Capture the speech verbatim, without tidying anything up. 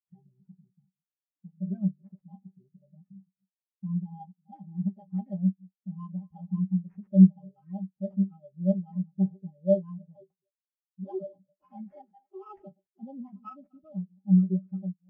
to really start that communication. And uh, yeah, when I hooked up Harper to have that telecom kind of system with a live person on a real live phone, a real live voice, really, and that's awesome. And then you have all these people, like, and maybe a couple